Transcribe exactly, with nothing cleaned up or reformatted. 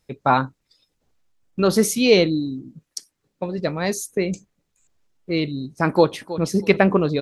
Epa, no sé si el, ¿cómo se llama este? El sancocho. No sé qué tan conocido